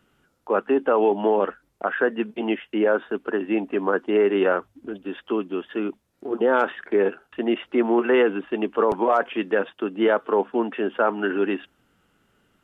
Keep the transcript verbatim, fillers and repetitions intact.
cu atâta umor, așa de bine știa să prezinte materia de studiu, să unească, să ne stimuleze, să ne provoace de a studia profund ce înseamnă jurisprudența.